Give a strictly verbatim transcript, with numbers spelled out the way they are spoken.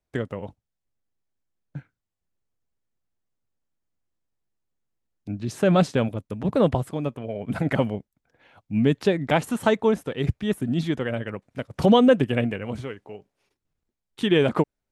てこと。実際マジで重かった。僕のパソコンだともう、なんかもう、めっちゃ画質最高にすると エフピーエスにじゅう とかになるから、なんか止まんないといけないんだよね。面白い、こう、綺麗なこ